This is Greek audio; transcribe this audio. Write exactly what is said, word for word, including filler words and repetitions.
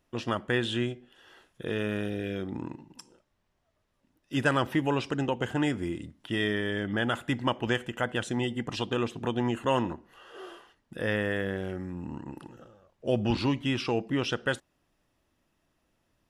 να παίζει. Ε, ήταν αμφίβολος πριν το παιχνίδι και με ένα χτύπημα που δέχτηκε κάποια στιγμή εκεί προς το τέλος του πρώτου ημιχρόνου. Ε, ο Μπουζούκης, ο οποίος επέστρεψε